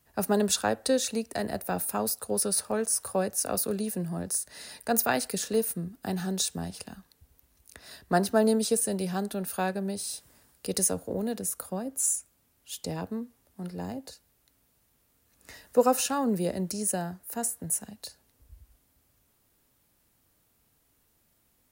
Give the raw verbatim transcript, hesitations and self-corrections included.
Auf meinem Schreibtisch liegt ein etwa faustgroßes Holzkreuz aus Olivenholz, ganz weich geschliffen, ein Handschmeichler. Manchmal nehme ich es in die Hand und frage mich, geht es auch ohne das Kreuz? Sterben und Leid? Worauf schauen wir in dieser Fastenzeit?